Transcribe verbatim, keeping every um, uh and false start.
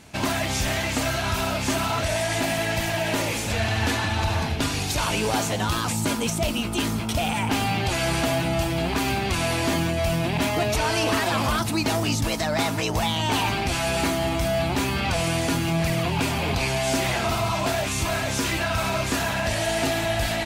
Charlie was an arse and they said he didn't care. But Charlie had a heart, we know he's with her everywhere.